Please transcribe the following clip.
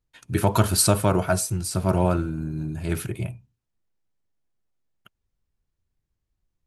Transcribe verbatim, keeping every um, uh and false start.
بيفكر في السفر وحاسس ان السفر هو اللي هيفرق يعني.